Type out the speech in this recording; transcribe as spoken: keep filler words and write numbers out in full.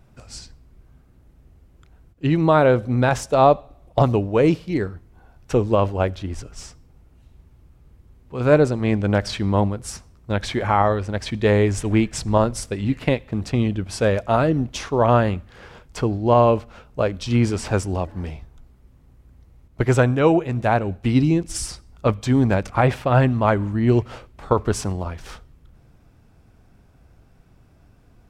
You might have messed up on the way here to love like Jesus. But that doesn't mean the next few moments, the next few hours, the next few days, the weeks, months, that you can't continue to say, I'm trying to love like Jesus has loved me. Because I know in that obedience of doing that, I find my real purpose in life.